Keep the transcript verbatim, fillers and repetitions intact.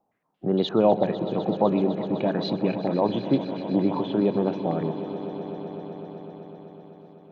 Nelle sue opere si preoccupò di identificare siti archeologici e di ricostruirne la storia.